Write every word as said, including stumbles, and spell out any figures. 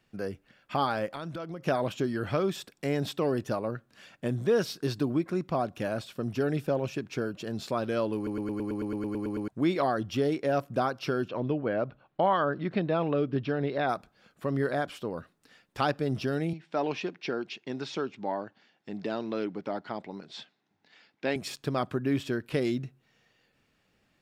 Hi, I'm Doug McAllister, your host and storyteller, and this is the weekly podcast from Journey Fellowship Church in Slidell, Louisiana. We are j f dot church on the web, or you can download the Journey app from your app store. Type in Journey Fellowship Church in the search bar and download with our compliments. Thanks to my producer, Cade,